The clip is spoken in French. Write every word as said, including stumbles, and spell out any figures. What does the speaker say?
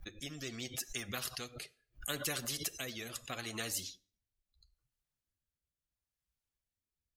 Hindemith et Bartók, interdite ailleurs par les nazis.